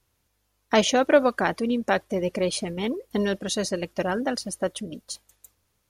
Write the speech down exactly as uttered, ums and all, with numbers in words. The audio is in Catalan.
Això ha provocat un impacte de creixement en el procés electoral dels Estats Units.